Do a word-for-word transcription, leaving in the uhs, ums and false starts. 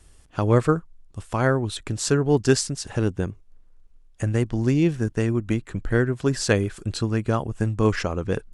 However, the fire was a considerable distance ahead of them, and they believed that they would be comparatively safe until they got within bowshot of it.